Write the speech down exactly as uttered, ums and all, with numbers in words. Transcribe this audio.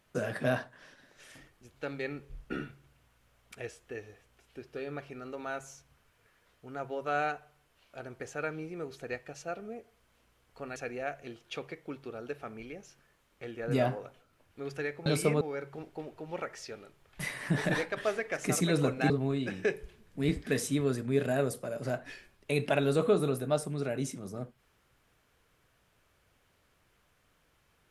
Ajá. Yo también, este, te estoy imaginando más una boda. Para empezar, a mí sí me gustaría casarme con sería el choque cultural de familias el día de la Ya. boda. Me gustaría como No ir somos o ver cómo, cómo, cómo reaccionan. Sería capaz de que sí casarme los con latinos alguien. muy, muy expresivos y muy raros para, o sea, eh, para los ojos de los demás somos rarísimos, ¿no?